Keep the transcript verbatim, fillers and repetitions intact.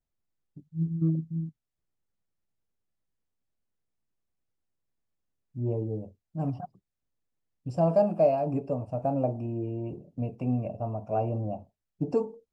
Hmm, iya, iya. Nah, misal- misalkan kayak gitu, misalkan lagi meeting ya sama klien ya. Itu